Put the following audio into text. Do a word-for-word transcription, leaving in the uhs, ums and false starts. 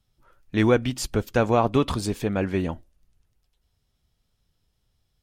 Les wabbits peuvent avoir d'autres effets malveillants.